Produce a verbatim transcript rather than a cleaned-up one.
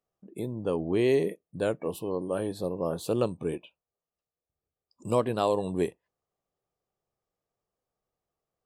in the way that Rasulullah sallallahu alaihi wasallam prayed, not in our own way.